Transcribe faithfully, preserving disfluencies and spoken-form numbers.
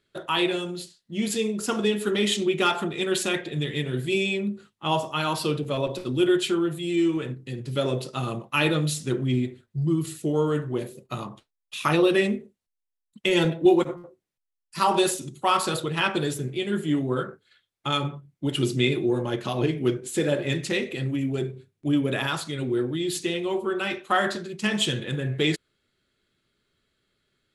items using some of the information we got from the Intersect and their Intervene. I also, I also developed a literature review and, and developed um, items that we moved forward with um, piloting. And what would, how this process would happen is an interviewer, um, which was me or my colleague, would sit at intake, and we would we would ask, you know, where were you staying overnight prior to detention, and then based